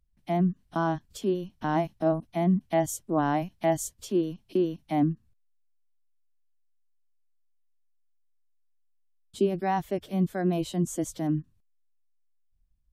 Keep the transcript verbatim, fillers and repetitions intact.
M A T I O N S Y S T E M. Geographic Information System.